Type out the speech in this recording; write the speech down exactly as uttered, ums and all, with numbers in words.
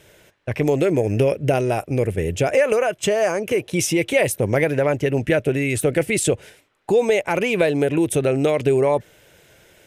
Da che mondo è mondo, dalla Norvegia. E allora c'è anche chi si è chiesto, magari davanti ad un piatto di stoccafisso, come arriva il merluzzo dal nord Europa